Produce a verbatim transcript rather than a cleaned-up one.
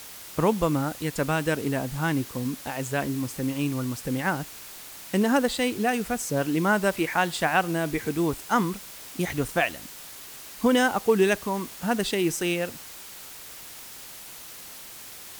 ربما يتبادر إلى أذهانكم أعزائي المستمعين والمستمعات أن هذا الشيء لا يفسر لماذا في حال شعرنا بحدوث أمر يحدث فعلا. هنا أقول لكم هذا الشيء يصير